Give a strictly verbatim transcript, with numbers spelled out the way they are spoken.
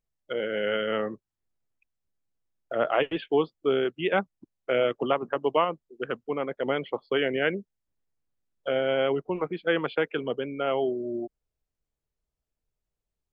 آه، آه، اعيش في وسط بيئه آه، كلها بتحب بعض وبيحبوني انا كمان شخصيا يعني. آه، ويكون ما فيش اي مشاكل ما بيننا و...